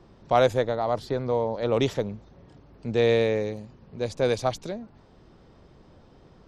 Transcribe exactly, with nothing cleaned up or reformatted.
parece que acabar siendo el origen de, de este desastre.